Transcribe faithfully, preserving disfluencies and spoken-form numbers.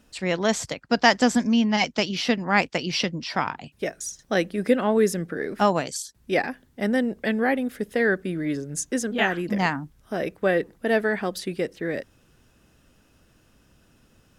it's realistic, but that doesn't mean that that you shouldn't write, that you shouldn't try. Yes, like you can always improve. Always. Yeah. And then and writing for therapy reasons isn't yeah. bad either. No. Like what whatever helps you get through it.